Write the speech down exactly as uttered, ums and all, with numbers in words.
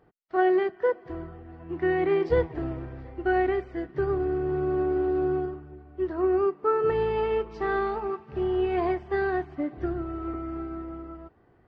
फलक तू गरज तू बरस तू धूप में छाँव की एहसास तू